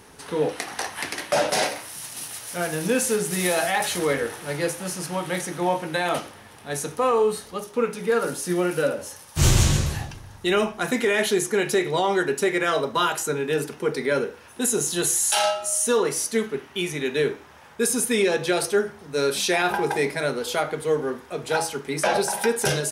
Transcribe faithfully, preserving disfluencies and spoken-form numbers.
Cool. Alright, and this is the uh, actuator. I guess this is what makes it go up and down. I suppose, let's put it together and see what it does. You know, I think it actually is going to take longer to take it out of the box than it is to put together. This is just silly, stupid, easy to do. This is the adjuster, the shaft with the kind of the shock absorber adjuster piece. It just fits in this